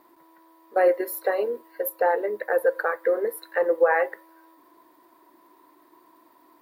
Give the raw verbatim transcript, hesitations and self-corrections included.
By this time, his talent as a cartoonist and wag